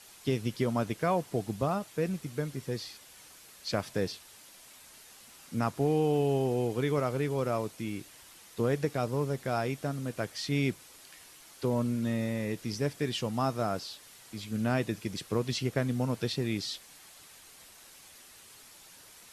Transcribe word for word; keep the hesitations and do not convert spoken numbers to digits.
και δικαιωματικά ο Πογκμπά παίρνει την πέμπτη θέση σε αυτές. Να πω γρήγορα γρήγορα ότι το έντεκα δώδεκα ήταν μεταξύ των, ε, της δεύτερης ομάδας της United και της πρώτης, είχε κάνει μόνο τέσσερις